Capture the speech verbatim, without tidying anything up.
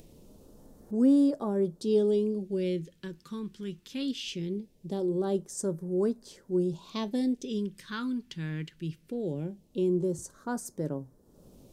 We are dealing with a complication the likes of which we haven't encountered before in this hospital.